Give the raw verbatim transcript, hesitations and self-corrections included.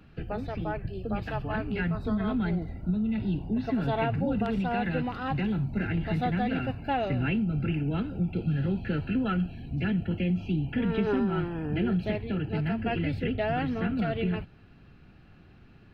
Pasar pagi, pasar pagi, pasar Rabu, mengenai usaha kedua-dua negara dalam peralihan tenaga, selain memberi ruang untuk meneroka peluang dan potensi kerjasama hmm, dalam sektor tenaga elektrik bersama pihak